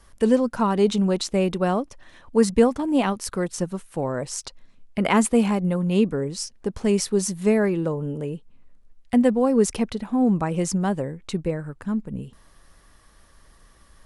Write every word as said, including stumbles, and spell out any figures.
The little cottage in which they dwelt was built on the outskirts of a forest, and as they had no neighbors, the place was very lonely, and the boy was kept at home by his mother to bear her company.